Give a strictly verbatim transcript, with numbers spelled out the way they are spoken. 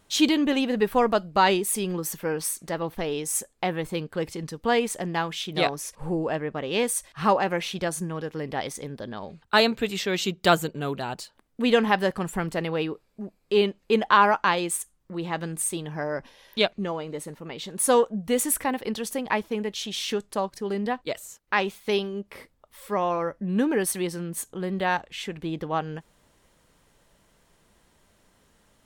She didn't believe it before, but by seeing Lucifer's devil face, everything clicked into place, and now she knows yeah. who everybody is. However, she doesn't know that Linda is in the know. I am pretty sure she doesn't know that. We don't have that confirmed anyway. In in our eyes, we haven't seen her yep. knowing this information. So this is kind of interesting. I think that she should talk to Linda. Yes. I think for numerous reasons, Linda should be the one